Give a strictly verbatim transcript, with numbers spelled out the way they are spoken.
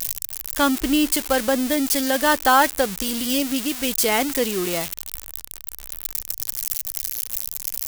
Company च प्रबंधन च लगातार तब्दीलियें मिगी बेचैन करी ओड़ेआ ऐ।